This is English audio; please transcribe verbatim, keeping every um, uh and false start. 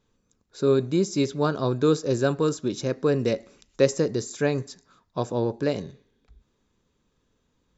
So this is one of those examples which happened that tested the strength of our plan.